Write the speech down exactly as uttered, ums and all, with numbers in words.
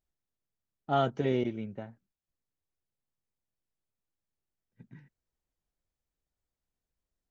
啊，对，领带。